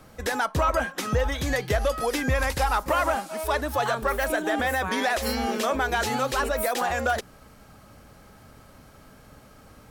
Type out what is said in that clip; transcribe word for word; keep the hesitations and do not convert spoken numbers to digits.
Then a problem. You living in a ghetto, putting in a kind of problem. You fighting for your progress and them men be like, mm, no man, you know, class I get one end up.